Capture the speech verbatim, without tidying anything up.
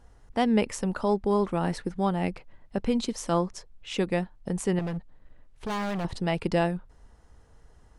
Then mix some cold boiled rice with one egg, a pinch of salt, sugar and cinnamon, flour enough to make a dough.